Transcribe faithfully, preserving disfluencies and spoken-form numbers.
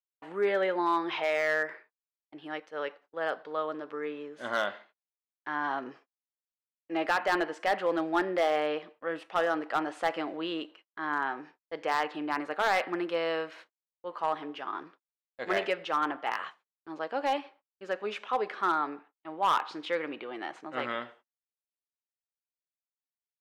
really long hair, and he liked to like let it blow in the breeze. Uh-huh. Um, and I got down to the schedule, and then one day, it was probably on the on the second week, um, the dad came down. He's like, "All right, I'm gonna give. We'll call him John. Okay. I'm gonna give John a bath." And I was like, "Okay." He's like, "Well, you should probably come and watch since you're gonna be doing this." And I was uh-huh. like,